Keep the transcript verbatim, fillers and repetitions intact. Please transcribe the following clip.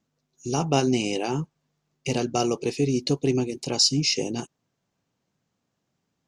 La balnera era il ballo preferito prima che entrasse in scena